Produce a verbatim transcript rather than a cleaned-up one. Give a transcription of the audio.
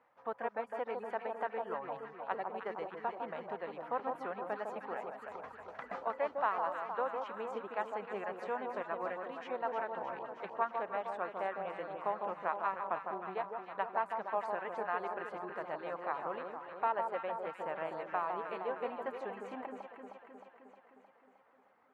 Potrebbe essere Elisabetta Velloni, alla guida del Dipartimento delle Informazioni per la Sicurezza. Hotel Palace, dodici mesi di cassa integrazione per lavoratrici e lavoratori. E quanto emerso al termine dell'incontro tra ARPA Puglia, la task force regionale presieduta da Leo Caroli, Palace Event S R L Bari e le organizzazioni sindacali.